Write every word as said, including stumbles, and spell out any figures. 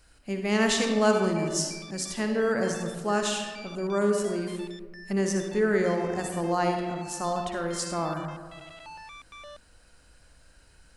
a vanishing loveliness, as tender as the flush of the rose leaf and as ethereal as the light of a solitary star.